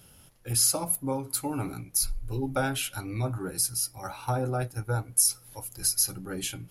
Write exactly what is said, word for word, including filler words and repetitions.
A softball tournament, bull bash and mud races are highlight events of this celebration.